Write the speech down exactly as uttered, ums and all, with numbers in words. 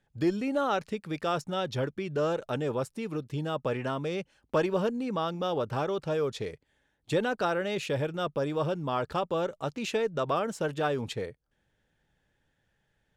દિલ્હીના આર્થિક વિકાસના ઝડપી દર અને વસ્તી વૃદ્ધિના પરિણામે પરિવહનની માંગમાં વધારો થયો છે, જેના કારણે શહેરના પરિવહન માળખા પર અતિશય દબાણ સર્જાયું છે.